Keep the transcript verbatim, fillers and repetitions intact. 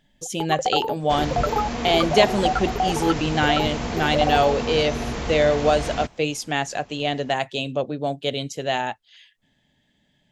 Team that's eight and one, and definitely could easily be nine nine and zero if there was a face mask at the end of that game. But we won't get into that.